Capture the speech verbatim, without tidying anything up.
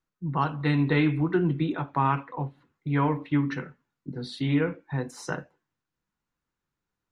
But then they wouldn't be a part of your future, the seer had said.